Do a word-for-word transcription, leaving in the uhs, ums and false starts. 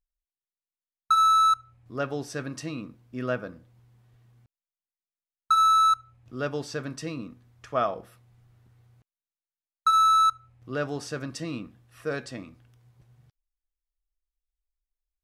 Level seventeen, eleven. Level seventeen, twelve. Level seventeen, thirteen.